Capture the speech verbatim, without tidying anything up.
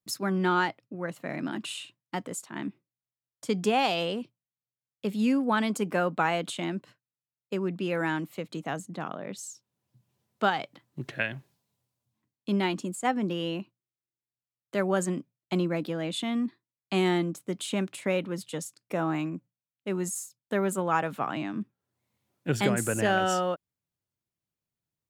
were not worth very much at this time. Today, if you wanted to go buy a chimp, it would be around fifty thousand dollars. But okay. in nineteen seventy, there wasn't any regulation, and the chimp trade was just going, it was, there was a lot of volume. It was going and bananas. So